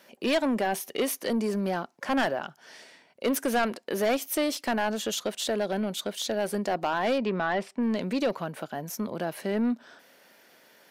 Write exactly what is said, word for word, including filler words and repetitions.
Ehrengast ist in diesem Jahr Kanada. Insgesamt sechzig kanadische Schriftstellerinnen und Schriftsteller sind dabei, die meisten in Videokonferenzen oder Filmen.